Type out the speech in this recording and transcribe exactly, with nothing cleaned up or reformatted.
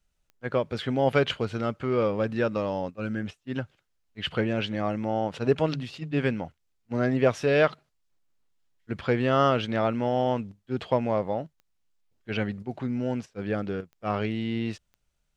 D'accord, parce que moi en fait je procède un peu, euh, on va dire, dans, dans le même style. Et que je préviens généralement. Ça dépend du site d'événement. Mon anniversaire, je le préviens généralement deux trois mois avant. Que j'invite beaucoup de monde, ça vient de Paris.